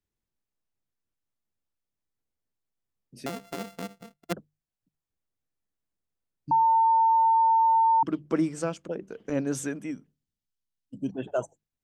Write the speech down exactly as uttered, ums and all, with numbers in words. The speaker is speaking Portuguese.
Sim. Perigos à espreita, é nesse sentido. E tu tens de estar